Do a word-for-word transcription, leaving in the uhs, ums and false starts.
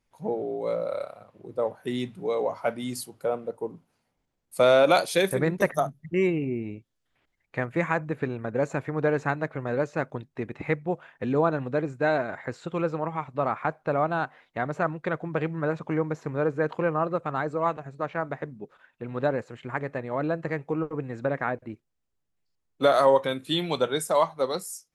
وتوحيد وحديث والكلام ده كله. فلا شايف طب ان انت انت تع... كان في كان في حد في المدرسة، في مدرس عندك في المدرسة كنت بتحبه، اللي هو انا المدرس ده حصته لازم اروح احضرها، حتى لو انا يعني مثلا ممكن اكون بغيب من المدرسة كل يوم، بس المدرس ده يدخل النهاردة فانا عايز اروح احضر حصته عشان أنا بحبه للمدرس مش لحاجة تانية، ولا انت كان كله بالنسبة لك عادي؟ لا، هو كان في مدرسة واحدة بس